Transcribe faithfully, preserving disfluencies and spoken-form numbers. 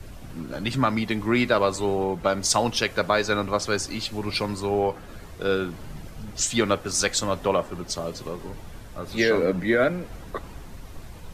nicht mal Meet and Greet, aber so beim Soundcheck dabei sein und was weiß ich, wo du schon so äh, vierhundert bis sechshundert Dollar für bezahlst oder so. Also Hier, äh, Björn,